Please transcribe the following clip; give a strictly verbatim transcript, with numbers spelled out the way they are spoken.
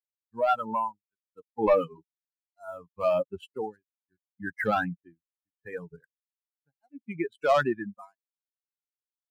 right along the flow of uh, the story you're, you're trying to tell there. So how did you get started in Bible?